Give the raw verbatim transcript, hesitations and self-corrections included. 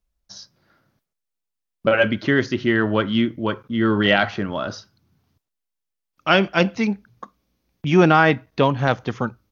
But I'd be curious to hear what you what your reaction was. I I think you and I don't have different